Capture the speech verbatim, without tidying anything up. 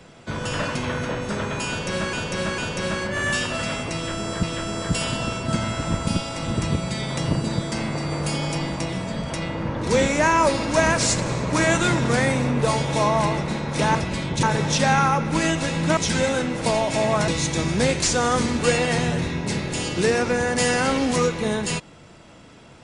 Way out west where the rain don't fall, got a job with a country drilling for oil to make some bread, living and working.